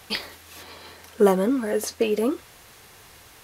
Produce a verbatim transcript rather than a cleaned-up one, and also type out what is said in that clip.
Lemon, where it's feeding.